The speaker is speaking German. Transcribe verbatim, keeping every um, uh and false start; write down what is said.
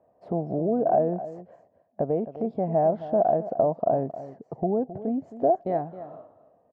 sowohl als weltlicher Herrscher als auch als Hohepriester. Ja.